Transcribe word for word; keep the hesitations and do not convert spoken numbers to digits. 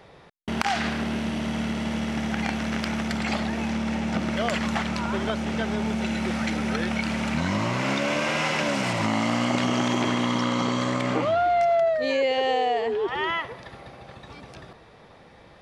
Yo, tem que ficar mesmo Yeah.